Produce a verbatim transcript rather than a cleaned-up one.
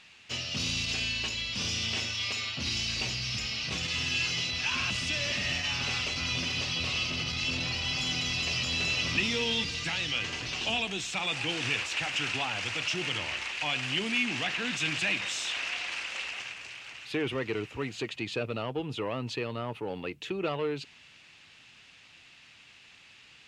Neil Diamond. All of his solid gold hits captured live at the Troubadour on Uni Records and Tapes. Sears regular three sixty-seven albums are on sale now for only two dollars.